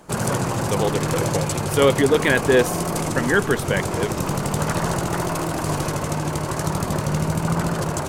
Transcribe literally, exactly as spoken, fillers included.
It's a whole different set of questions. So if you're looking at this from your perspective,